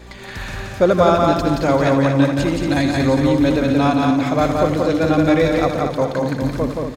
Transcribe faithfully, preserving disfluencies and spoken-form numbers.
فلما نتنتاوي وننتي نايزلومي مدبنا نحلال كل زلنا مريك أبطوك